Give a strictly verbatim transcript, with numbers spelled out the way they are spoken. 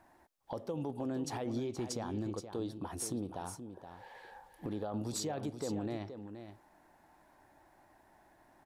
어떤 부분은 잘 이해되지 않는 것도 많습니다. 우리가 무지하기 때문에